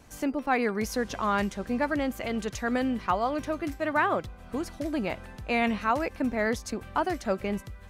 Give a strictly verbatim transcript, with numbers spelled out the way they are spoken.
simplify your research on token governance and determine how long a token's been around, who's holding it, and how it compares to other tokens